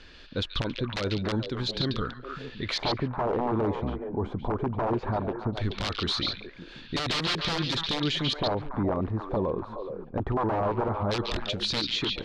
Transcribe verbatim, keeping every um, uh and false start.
as prompted by the warmth of his temper, escaped by emulation, or supported by his habits of hypocrisy, endeavored to distinguish himself beyond his fellows, and to arrive at a higher pitch of saintship